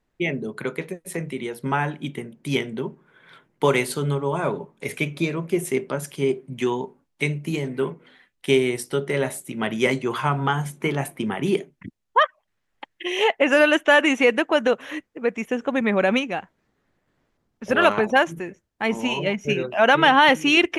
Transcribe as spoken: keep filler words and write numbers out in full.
Entiendo, creo que te sentirías mal y te entiendo, por eso no lo hago. Es que quiero que sepas que yo entiendo que esto te lastimaría y yo jamás te lastimaría. Eso no lo estabas diciendo cuando te metiste con mi mejor amiga. Eso no lo Wow, pensaste. Ay, sí, ay, no, sí. pero es Ahora me que deja sí, decir